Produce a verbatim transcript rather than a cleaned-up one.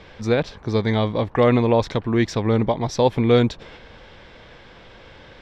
that, because I think I've, I've grown in the last couple of weeks. I've learned about myself and learned